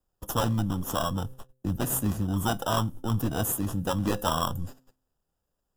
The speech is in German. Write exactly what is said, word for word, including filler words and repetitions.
zwei Mündungsarme, den westlichen Rosette-Arm und den östlichen Damietta-Arm.